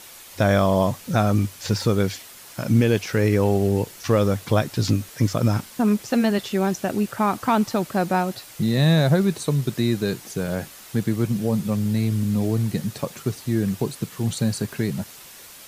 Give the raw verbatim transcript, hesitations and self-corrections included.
They are um, for sort of uh, military or for other collectors and things like that. Some some military ones that we can't can't talk about. Yeah, how would somebody that uh, maybe wouldn't want their name known get in touch with you, and what's the process of creating a